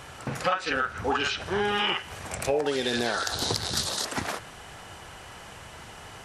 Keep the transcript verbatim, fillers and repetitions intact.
touching her. We're just mm, holding it in there.